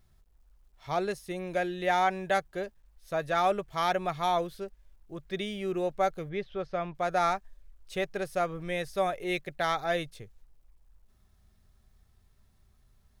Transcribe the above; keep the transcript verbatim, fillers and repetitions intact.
हल सिङ्गल्याण्डक सजाओल फार्महाउस उत्तरी यूरोपक विश्व सम्पदा क्षेत्रसभमेसँ एकटा अछि।